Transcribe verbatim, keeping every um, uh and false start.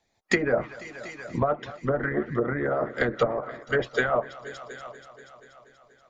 Tira, bat berri berria eta bestea.